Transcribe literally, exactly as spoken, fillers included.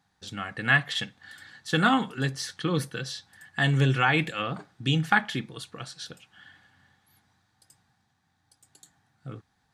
is not in action. So now let's close this and we'll write a bean factory post processor.